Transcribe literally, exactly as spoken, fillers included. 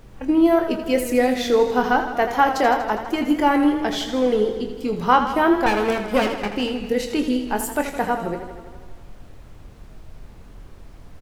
Cornea इत्यस्य शोभः तथा च अत्यधिकानि अश्रूणि इत्युभाभ्यां कारणाभ्याम् अपि दृष्टिः अस्पष्टः भवेत्।